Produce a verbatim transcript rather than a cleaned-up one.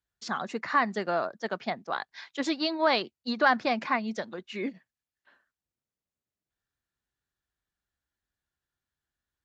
想要去看这个这个片段，就是因为一段片看一整个剧。